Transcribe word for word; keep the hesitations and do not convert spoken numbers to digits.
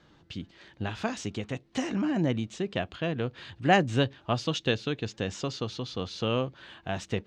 Puis l'affaire, c'est qu'il était tellement analytique après, là. Vlad disait « Ah, ça, j'étais sûr que c'était ça, ça, ça, ça, ça. Euh, c'était